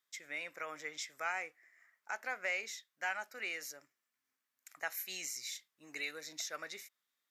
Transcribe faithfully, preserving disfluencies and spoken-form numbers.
gente vem, para onde a gente vai, através da natureza, da physis. Em grego a gente chama de